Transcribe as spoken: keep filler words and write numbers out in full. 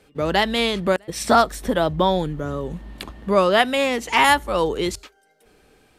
bro. That man, bro, sucks to the bone, bro. Bro, that man's afro is